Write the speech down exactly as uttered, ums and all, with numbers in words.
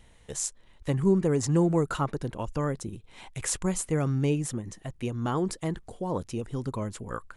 than whom there is no more competent authority, expressed their amazement at the amount and quality of Hildegard's work.